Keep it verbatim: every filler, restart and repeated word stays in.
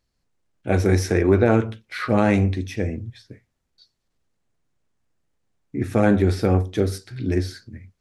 as I say, without trying to change things. You find yourself just listening.